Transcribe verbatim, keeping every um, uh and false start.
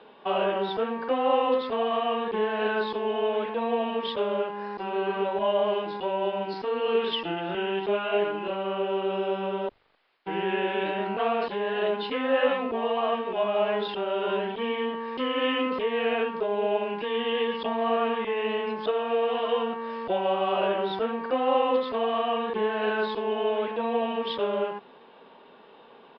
安身高唱耶稣永生，死亡从此是真的。愿那千千万万声音惊天动地传云震，欢声高唱耶稣永生。